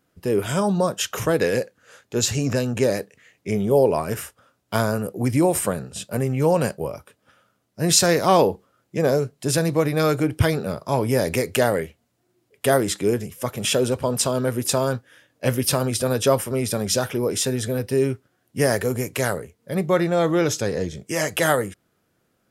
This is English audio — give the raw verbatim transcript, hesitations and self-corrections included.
do? How much credit does he then get in your life and with your friends and in your network? And you say, oh, you know, does anybody know a good painter? Oh, yeah, get Gary. Gary's good. He fucking shows up on time every time. Every time he's done a job for me, he's done exactly what he said he was going to do. Yeah, go get Gary. Anybody know a real estate agent? Yeah, Gary.